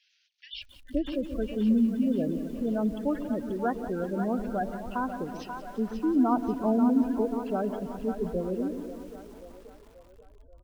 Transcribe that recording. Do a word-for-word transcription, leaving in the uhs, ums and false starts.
Bishop was from New Zealand, the unfortunate director of the Northwest Passage. Was he not the only fit judge of capability?